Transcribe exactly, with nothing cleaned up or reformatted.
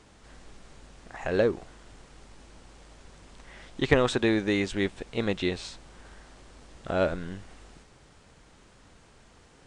Hello. You can also do these with images. Um,